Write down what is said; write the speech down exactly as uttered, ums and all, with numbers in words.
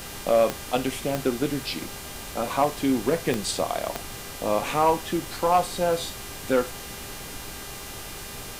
uh, understand the liturgy, uh, how to reconcile, uh, how to process their